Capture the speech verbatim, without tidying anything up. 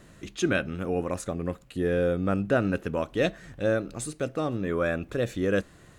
ikke med den, overraskende nok, men den er tilbake. Og så spilte han jo en tre fire